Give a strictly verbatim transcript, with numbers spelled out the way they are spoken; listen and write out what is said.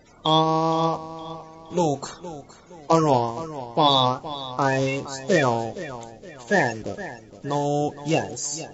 Ah, look, around, but I still find no yes.